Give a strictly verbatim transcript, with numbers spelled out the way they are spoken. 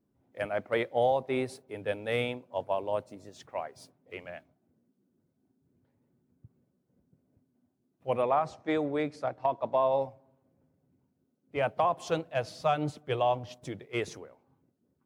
And I pray all this in the name of our Lord Jesus Christ. Amen. For the last few weeks, I talked about the adoption as sons belongs to Israel.